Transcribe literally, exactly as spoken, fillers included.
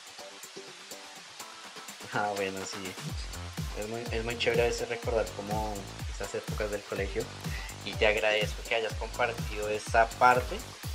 Ah, bueno, sí. Es muy, es muy chévere a veces recordar como esas épocas del colegio y te agradezco que hayas compartido esa parte